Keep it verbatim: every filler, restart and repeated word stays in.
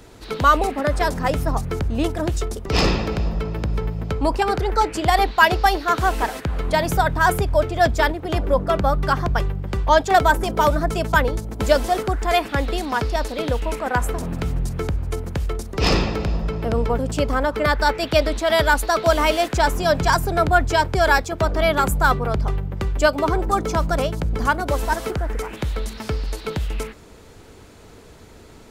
मामू भणचा घाई सह लिंक रही। मुख्यमंत्री जिले में पानी पाई हाहाकार चार सौ अठाशी कोटी जानीपिली प्रकल्प कहा अंचलवासी पाऊना पानी जगदलपुर ठारे हांडी माठिया धरी लोकों रास्ता एवं बढ़ुची धान किणा ताती केन्दुझर रास्ता को ओह्लाइले चाषी अचाश नंबर जातीय राजपथ में रास्ता अवरोध जगमोहनपुर छकरे धान बस्तार प्रतिबाद।